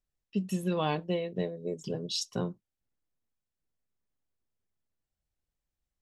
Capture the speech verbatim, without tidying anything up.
Bir dizi var. Daredevil'ı izlemiştim.